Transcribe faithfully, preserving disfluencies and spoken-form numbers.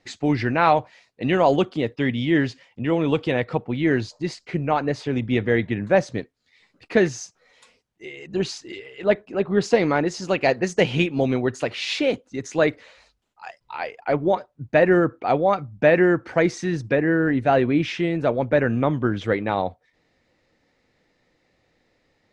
exposure now, and you're not looking at thirty years and you're only looking at a couple years, this could not necessarily be a very good investment, because there's like, like we were saying, man, this is like, a, this is the hate moment where it's like, shit, it's like, I, I, I want better, I want better prices, better evaluations. I want better numbers right now.